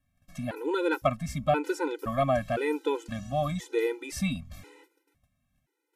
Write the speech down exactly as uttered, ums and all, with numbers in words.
una de las participantes en el programa de talentos The Voice de N B C.